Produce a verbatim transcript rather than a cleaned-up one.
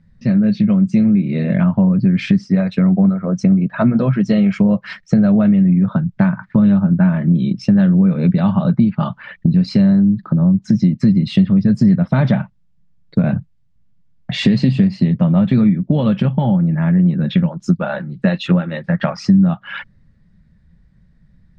前的这种经理，然后就是实习啊、学生工的时候经理，他们都是建议说，现在外面的雨很大，风也很大，你现在如果有一个比较好的地方，你就先可能自己自己寻求一些自己的发展，对，学习学习，等到这个雨过了之后，你拿着你的这种资本，你再去外面再找新的